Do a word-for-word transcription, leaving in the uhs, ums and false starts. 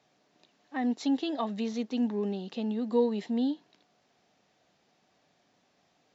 I am thinking of visiting Brunei can you go with me